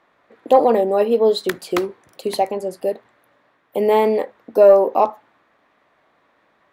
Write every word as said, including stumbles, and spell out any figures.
don't want to annoy people, just do two. Two seconds is good. And then go up